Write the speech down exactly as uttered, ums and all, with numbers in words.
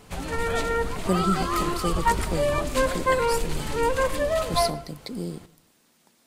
When he had completed the cleaning, he asked the man for something to eat.